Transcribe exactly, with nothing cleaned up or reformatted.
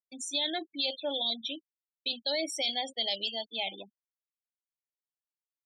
El anciano Pietro Longi pintó escenas de la vida diaria.